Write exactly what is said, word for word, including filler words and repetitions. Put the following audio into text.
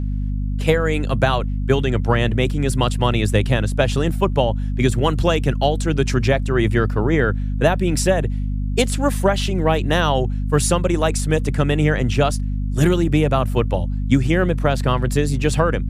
caring about building a brand, making as much money as they can, especially in football, because one play can alter the trajectory of your career. But that being said, it's refreshing right now for somebody like Smith to come in here and just literally be about football. You hear him at press conferences. You just heard him.